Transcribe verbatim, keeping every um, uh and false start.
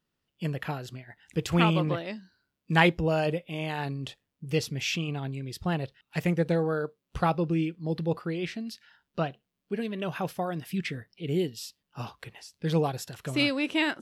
in the Cosmere between Probably. Nightblood and this machine on Yumi's planet. I think that there were probably multiple creations, but we don't even know how far in the future it is. Oh, goodness. There's a lot of stuff going See, on. See, we can't